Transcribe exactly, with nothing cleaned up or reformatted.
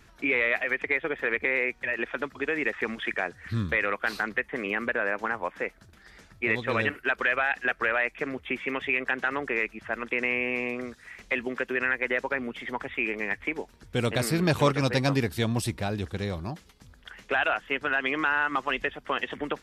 Y eh, hay veces que eso, que se ve que, que le falta un poquito de dirección musical, hmm. pero los cantantes tenían verdaderas buenas voces. Y de hecho, vaya, la prueba la prueba es que muchísimos siguen cantando, aunque quizás no tienen el boom que tuvieron en aquella época, hay muchísimos que siguen en activo. Pero casi en, es mejor que no tengan dirección musical, yo creo, ¿no? Claro, así es, también es más, más bonito ese, ese punto